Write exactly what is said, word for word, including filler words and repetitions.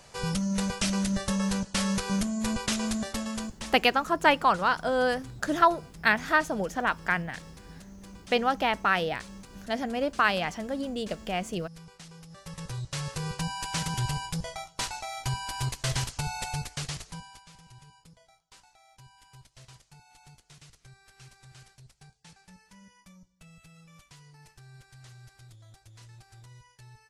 แต่แกต้องเข้าใจก่อนว่าเออคือถ้าอ่ะถ้าสมมติสลับกันอะเป็นว่าแกไปอะแล้วฉันไม่ได้ไปอะฉันก็ยินดีกับแกสิว่า